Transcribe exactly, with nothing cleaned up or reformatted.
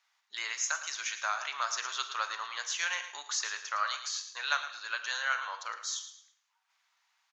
Le restanti società rimasero sotto la denominazione Hughes Electronics nell'ambito della General Motors.